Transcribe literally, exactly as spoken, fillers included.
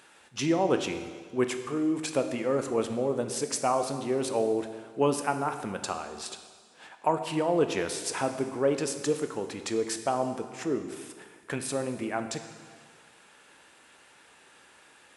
Geology, which proved that the Earth was more than six thousand years old, was anathematized. Archaeologists had the greatest difficulty to expound the truth concerning the antiquity